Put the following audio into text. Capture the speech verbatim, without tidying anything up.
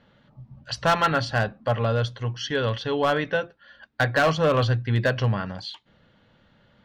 Està amenaçat per la destrucció del seu hàbitat a causa de les activitats humanes.